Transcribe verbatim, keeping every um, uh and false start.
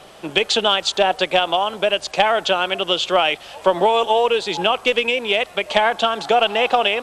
Vixenite start to come on, but it's Carrot Time into the straight. From Royal Orders, he's not giving in yet, but Carrot Time's got a neck on him.